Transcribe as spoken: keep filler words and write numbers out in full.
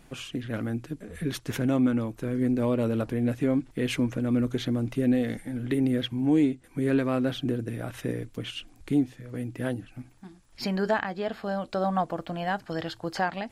Y realmente este fenómeno que está viviendo ahora de la peregrinación es un fenómeno que se mantiene en líneas muy, muy elevadas desde hace pues quince o veinte años, ¿no? Sin duda, ayer fue toda una oportunidad poder escucharle